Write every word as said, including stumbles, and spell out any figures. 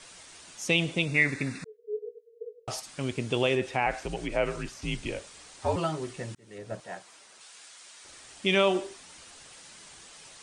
Same thing here. We can and we can delay the tax of what we haven't received yet. How long we can delay the tax? You know,